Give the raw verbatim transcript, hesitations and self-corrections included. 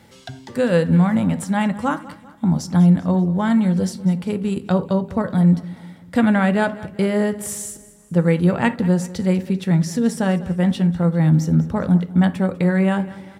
Good morning. It's nine o'clock, almost nine oh one. You're listening to K B O O Portland. Coming right up, it's The Radio Activist, today featuring suicide prevention programs in the Portland metro area.